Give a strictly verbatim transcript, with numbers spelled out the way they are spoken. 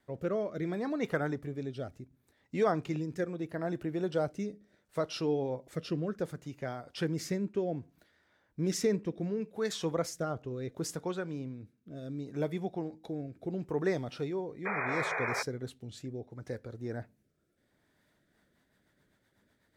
Però rimaniamo nei canali privilegiati. Io anche all'interno dei canali privilegiati faccio, faccio molta fatica, cioè mi sento, mi sento comunque sovrastato e questa cosa mi, eh, mi, la vivo con, con, con un problema, cioè io, io non riesco ad essere responsivo come te, per dire.